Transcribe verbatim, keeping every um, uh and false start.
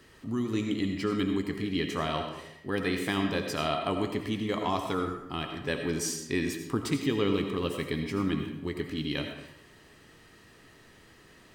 ruling in German Wikipedia trial, where they found that uh, a Wikipedia author uh, that was is particularly prolific in German Wikipedia